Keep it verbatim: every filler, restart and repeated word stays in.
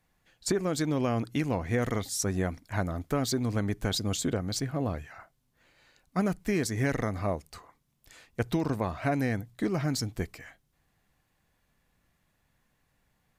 Silloin sinulla on ilo Herrassa ja hän antaa sinulle mitä sinun sydämesi halajaa. Anna tiesi Herran haltuun ja turvaa häneen, kyllä hän sen tekee.